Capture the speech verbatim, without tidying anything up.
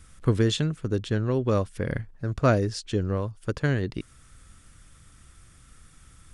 Provision for the general welfare implies general fraternity.